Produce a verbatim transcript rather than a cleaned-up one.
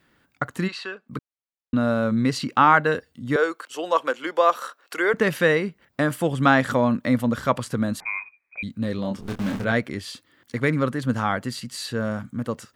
Actrice, uh, Missie Aarde, Jeuk, Zondag met Lubach, Treur T V en volgens mij gewoon een van de grappigste mensen die Nederland op dit moment rijk is. Ik weet niet wat het is met haar. Het is iets uh, met dat